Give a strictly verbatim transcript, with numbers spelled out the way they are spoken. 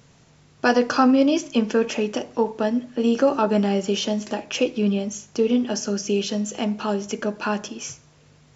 but the communists infiltrated open legal organisations like trade unions student associations and political parties